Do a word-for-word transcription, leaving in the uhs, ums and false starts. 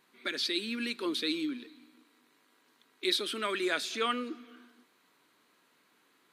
perseguible y conseguible. Eso es una obligación